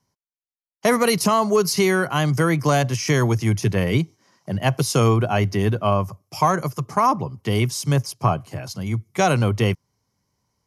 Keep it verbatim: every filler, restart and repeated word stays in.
Hey everybody, Tom Woods here. I'm very glad to share with you today an episode I did of Part of the Problem, Dave Smith's podcast. Now, you've got to know Dave.